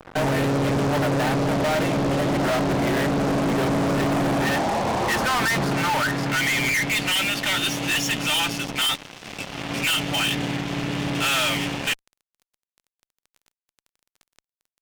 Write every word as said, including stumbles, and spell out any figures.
want to tap somebody, like you drop the gear, you go six a bit, it's going to make some noise. I mean, when you're getting on this car, this, this exhaust is not, it's not quiet. Um,